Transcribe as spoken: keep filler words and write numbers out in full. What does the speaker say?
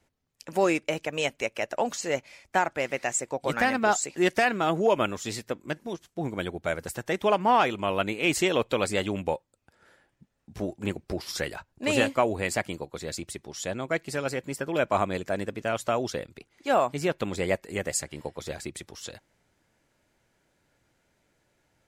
voi ehkä miettiäkin, että onko se tarpeen vetää se kokonainen ja bussi. Mä, ja tämän mä oon huomannut, siis, että puhunko mä joku päivä tästä, että ei tuolla maailmalla, niin ei siellä ole tällaisia jumbo pu, niin kuin pusseja, niin. kauhean säkin kokoisia sipsipusseja. Ne on kaikki sellaisia, että niistä tulee paha mieli tai niitä pitää ostaa useampi. Joo. Niin siellä on tommosia jät, jätesäkin kokoisia sipsipusseja.